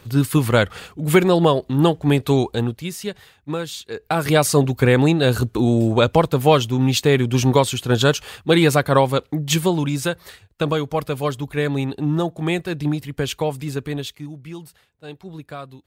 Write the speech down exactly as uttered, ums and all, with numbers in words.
de fevereiro. O governo alemão não comentou a notícia, mas há reação do Kremlin. A, o, a porta-voz do Ministério dos Negócios Estrangeiros, Maria Zakharova, desvaloriza. Também o porta-voz do Kremlin não comenta. Dmitry Peskov diz apenas que o Bild tem publicado